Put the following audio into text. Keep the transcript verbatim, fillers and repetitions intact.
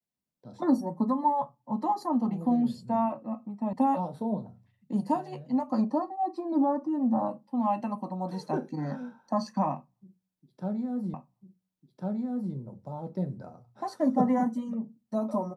確か。そうですね、子供お父さんと離婚しうんうんうん。たがみたいたあ、そうなんイタリええ。なんかイタリア人のバーテンダーとの間の子供でしたっけ？確か。イタリア人イタリア人のバーテンダー。確かイタリア人だと思